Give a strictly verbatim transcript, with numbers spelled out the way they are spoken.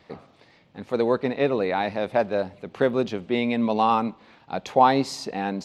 And for the work in Italy, I have had the, the privilege of being in Milan uh, twice and